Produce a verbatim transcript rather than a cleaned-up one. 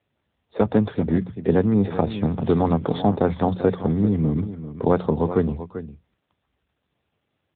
Certaines tribus et l'administration demandent un pourcentage d'ancêtres minimum pour être reconnus.